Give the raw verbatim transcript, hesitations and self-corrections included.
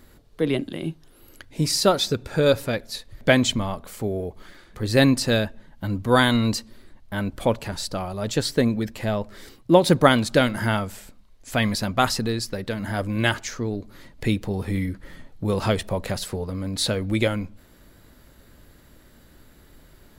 brilliantly. He's such the perfect benchmark for presenter and brand and podcast style. I just think with Kel, lots of brands don't have famous ambassadors. They don't have natural people who will host podcasts for them. And so we go and